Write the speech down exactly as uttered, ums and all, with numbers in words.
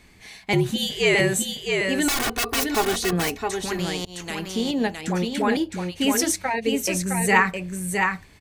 And he is, and he is even though the book was published in like published twenty nineteen, twenty twenty, he's describing he's describing exact exact